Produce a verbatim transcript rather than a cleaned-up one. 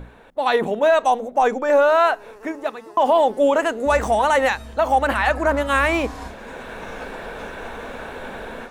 ปล่อยผมเถอะปล่อยปล่อยกูไปเถอะคืออย่ามายุ่งห้องของกูถ้าเกิดกูไว้ของอะไรเนี่ยแล้วของมันหายแล้วกูทำยังไง